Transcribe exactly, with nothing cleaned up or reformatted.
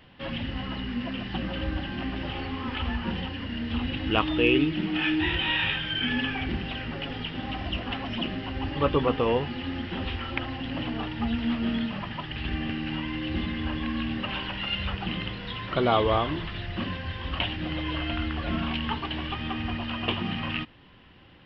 Blacktail. Bato-bato. Kalawang.